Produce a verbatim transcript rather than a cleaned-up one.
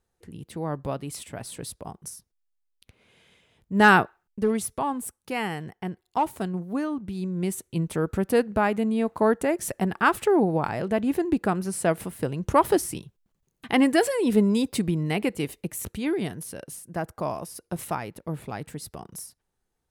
to our body's stress response. Now, the response can and often will be misinterpreted by the neocortex, and after a while, that even becomes a self-fulfilling prophecy. And it doesn't even need to be negative experiences that cause a fight or flight response.